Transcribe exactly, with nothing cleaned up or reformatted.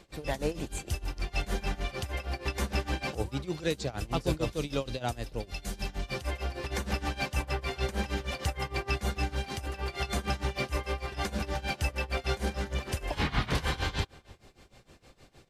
ale ediții. Ovidiu Grecean, a conductorilor de la metrou.